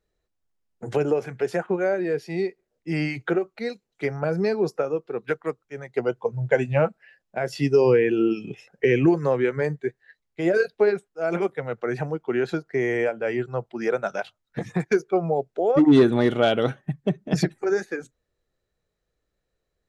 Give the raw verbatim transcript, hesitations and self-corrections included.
Pues los empecé a jugar y así, y creo que el que más me ha gustado, pero yo creo que tiene que ver con un cariño, ha sido el, el uno, obviamente. Que ya después, algo que me parecía muy curioso es que Aldair no pudiera nadar. Es como, por. Sí, es muy raro. Si puedes